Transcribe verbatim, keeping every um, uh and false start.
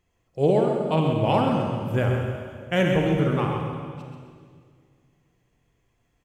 or alarm them. And believe it or not,